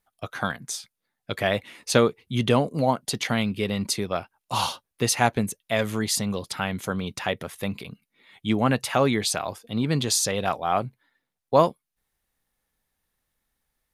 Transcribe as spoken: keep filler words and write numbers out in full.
occurrence. Okay. So you don't want to try and get into the, oh, this happens every single time for me type of thinking. You want to tell yourself and even just say it out loud. Well,